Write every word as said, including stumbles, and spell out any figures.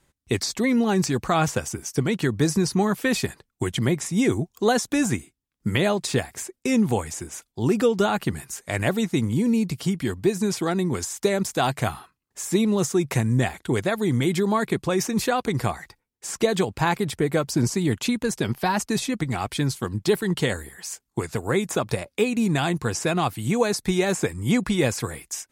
It streamlines your processes to make your business more efficient, which makes you less busy. Mail checks, invoices, legal documents, and everything you need to keep your business running with Stamps dot com. Seamlessly connect with every major marketplace and shopping cart. Schedule package pickups and see your cheapest and fastest shipping options from different carriers, with rates up to eighty-nine percent off U S P S and U P S rates.